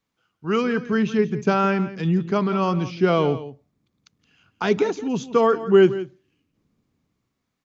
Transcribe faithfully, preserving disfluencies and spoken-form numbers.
Really appreciate the time and you coming on the show. I guess we'll start with